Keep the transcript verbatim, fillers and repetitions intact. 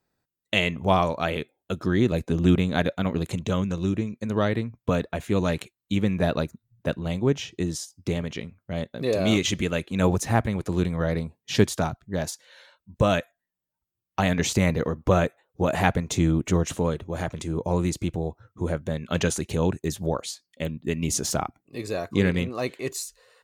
And while I agree, like the looting, I, I don't really condone the looting in the writing, but I feel like even that like that language is damaging, right? Yeah. To me, it should be like, you know, what's happening with the looting and writing should stop, yes. But I understand it, or but what happened to George Floyd, what happened to all of these people who have been unjustly killed is worse, and it needs to stop. Exactly. You know what I mean? And like it's